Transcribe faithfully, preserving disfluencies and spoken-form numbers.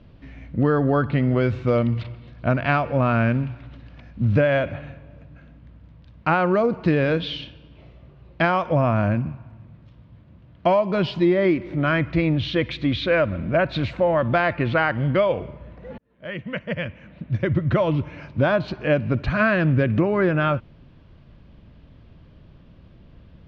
we're working with um, an outline that I wrote this outline August the eighth, nineteen sixty-seven. That's as far back as I can go. Amen. Because that's at the time that Gloria and I